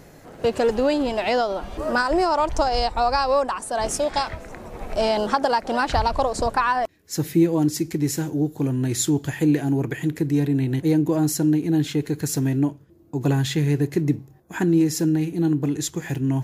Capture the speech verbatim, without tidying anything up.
way kala duwan yihiin noocyadooda maalmihii hore horta ee xoogaa way u dhacsanay suuqa een hadda laakiin ma sha Allah kor u soo kacay Safiya oo aan si kadisa ugu kulannay suuqa xilli aan warbixin ka diyaarinaynay ayaan go'aansanay inaan sheeko ka sameeyno ogolaanshaheeda kadib waxaan niyeysanay inaan bal isku xirno